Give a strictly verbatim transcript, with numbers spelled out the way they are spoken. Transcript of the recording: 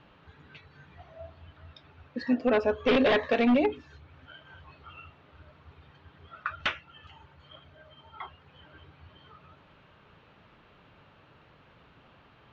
इसमें थोड़ा सा तेल ऐड करेंगे।